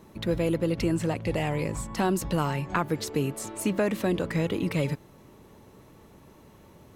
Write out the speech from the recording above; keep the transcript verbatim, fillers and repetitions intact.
to availability in selected areas. Terms apply. Average speeds. See vodafone dot co dot uk for